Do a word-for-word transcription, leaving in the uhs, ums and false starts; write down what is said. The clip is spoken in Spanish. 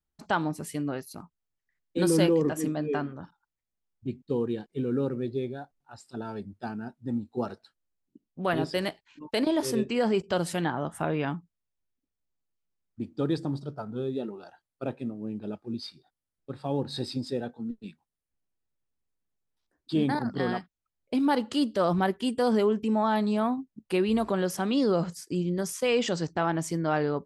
estamos haciendo eso. No sé qué estás inventando. Llega, Victoria, el olor me llega hasta la ventana de mi cuarto. Bueno, tenés, tenés los sentidos distorsionados, Fabio. Victoria, estamos tratando de dialogar para que no venga la policía. Por favor, sé sincera conmigo. ¿Quién Nada. compró la... Es Marquitos, Marquitos de último año, que vino con los amigos y no sé, ellos estaban haciendo algo.